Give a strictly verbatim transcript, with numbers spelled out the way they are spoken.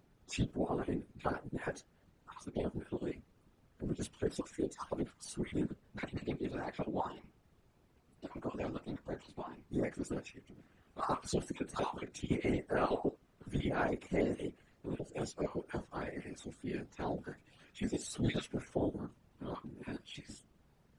cheap wine dot net. Possibly of Italy. And this place looks really Italian from Sweden. How do you give you the actual wine? You don't go there looking to purchase wine. Yeah, because it's not cheap. Uh, so it's the Talvik, T A L V I K, and it's S O F I A, Sofia Talvik. She's a Swedish performer, um, and she's